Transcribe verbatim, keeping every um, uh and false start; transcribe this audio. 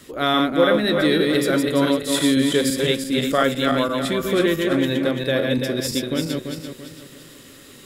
Um, what I'm going to do is I'm going to just take the five D Mark two footage, I'm going to dump that into the sequence.